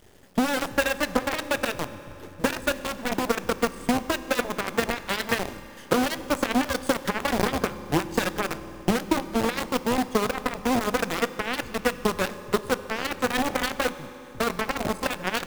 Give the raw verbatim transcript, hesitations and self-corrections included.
कि वो इस तरह से डोमेन बचा था। There is some good video where the सूतक में बताते हैं आगे एक तो सामने एक सौ अट्ठावन रन का लक्ष्य रखा था, लेकिन पुणे की टीम चौदह पर तीन ओवर में पांच विकेट खोकर एक सौ पांच रन बना पाई थी और बड़ा मूसलाधार